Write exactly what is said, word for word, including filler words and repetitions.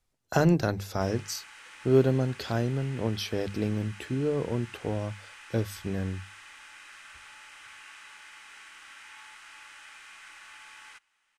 Andernfalls würde man Keimen und Schädlingen Tür und Tor öffnen.